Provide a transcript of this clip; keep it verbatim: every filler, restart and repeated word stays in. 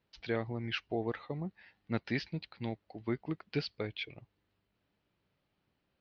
застрягла між поверхами, натисніть кнопку «Виклик диспетчера».